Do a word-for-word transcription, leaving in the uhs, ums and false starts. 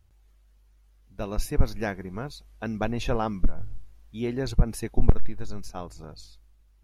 De les seves llàgrimes en va néixer l'ambre, i elles van ser convertides en salzes.